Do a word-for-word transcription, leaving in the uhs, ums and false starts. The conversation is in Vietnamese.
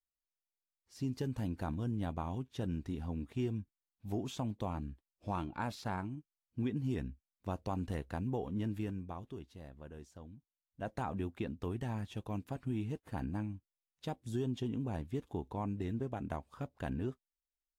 Xin chân thành cảm ơn nhà báo Trần Thị Hồng Khiêm, Vũ Song Toàn, Hoàng A Sáng, Nguyễn Hiển và toàn thể cán bộ nhân viên báo Tuổi Trẻ và Đời Sống đã tạo điều kiện tối đa cho con phát huy hết khả năng, chắp duyên cho những bài viết của con đến với bạn đọc khắp cả nước.